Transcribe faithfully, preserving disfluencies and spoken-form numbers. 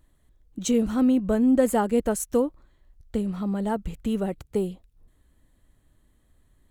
जेव्हा मी बंद जागेत असतो तेव्हा मला भीती वाटते.